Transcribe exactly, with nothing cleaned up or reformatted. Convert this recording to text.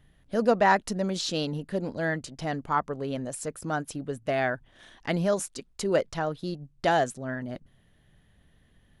He'll go back to the machine he couldn't learn to tend properly in the six months he was there, and he'll stick to it till he does learn it.